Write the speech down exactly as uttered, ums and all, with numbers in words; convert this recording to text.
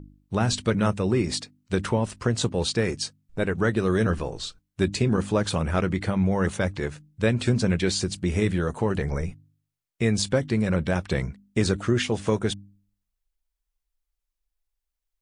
Last but not the least, the twelfth principle states that at regular intervals, the team reflects on how to become more effective, then tunes and adjusts its behavior accordingly. Inspecting and adapting is a crucial focus.